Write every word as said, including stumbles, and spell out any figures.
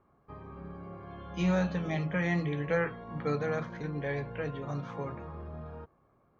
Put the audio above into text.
He was the mentor and elder brother of film director Johan Ford.